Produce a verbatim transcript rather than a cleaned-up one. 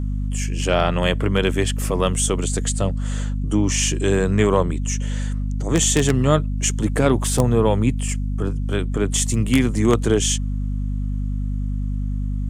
Já não é a primeira vez que falamos sobre esta questão dos uh, neuromitos. Talvez seja melhor explicar o que são neuromitos para, para, para distinguir de outras